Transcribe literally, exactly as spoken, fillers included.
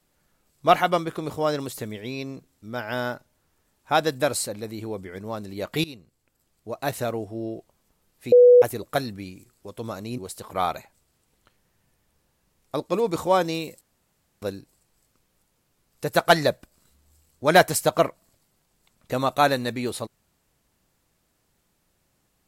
مرحبا بكم إخواني المستمعين مع هذا الدرس الذي هو بعنوان اليقين وأثره في صحة القلب وطمأنينته واستقراره. القلوب إخواني تتقلب ولا تستقر، كما قال النبي صلى الله عليه وسلم: